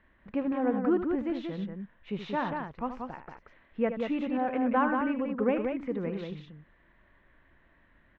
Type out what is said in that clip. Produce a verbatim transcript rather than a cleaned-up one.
given her a good position, she shared his prospects. He had treated her invariably with great consideration.